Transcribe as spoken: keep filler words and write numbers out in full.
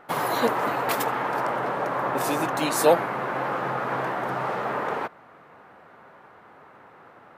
This is a diesel.